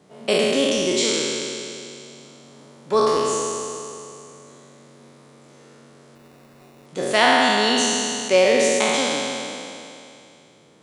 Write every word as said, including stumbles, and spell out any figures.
Engaging the children. Both ways. The family needs parents and children.